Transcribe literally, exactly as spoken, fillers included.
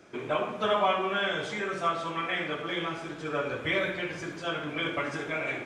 Doubt தர பாருன்னு Sridhar sir சொன்னோன்னே இந்த பிள்ளைகள்லாம் சிரிச்சது, அந்த பேரை கேட்டு சிரிச்சா எனக்கு உண்மையில படிச்சிருக்காங்க.